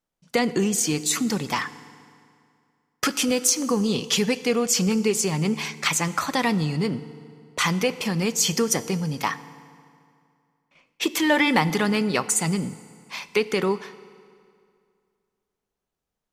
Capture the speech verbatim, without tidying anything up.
집단 의지의 충돌이다. 푸틴의 침공이 계획대로 진행되지 않은 가장 커다란 이유는 반대편의 지도자 때문이다. 히틀러를 만들어낸 역사는 때때로